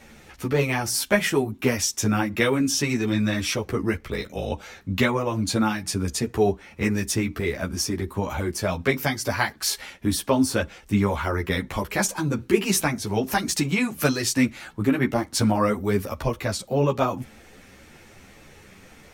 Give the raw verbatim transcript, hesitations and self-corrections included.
for being our special guest tonight. Go and see them in their shop at Ripley, or go along tonight to the tipple in the teepee at the Cedar Court Hotel. Big thanks to Hacks, who sponsor the Your Harrogate podcast. And the biggest thanks of all, thanks to you for listening. We're going to be back tomorrow with a podcast all about